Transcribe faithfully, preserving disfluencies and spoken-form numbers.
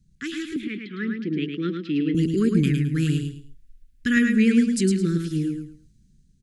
I haven't had time to make love to you in the ordinary way, but I really do love you.